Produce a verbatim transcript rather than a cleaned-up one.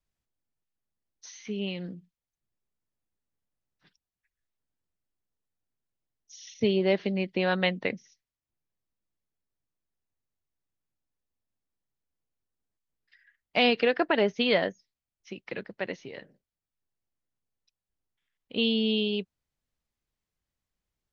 Sí, sí, definitivamente. Eh, creo que parecidas. Sí, creo que parecidas. Y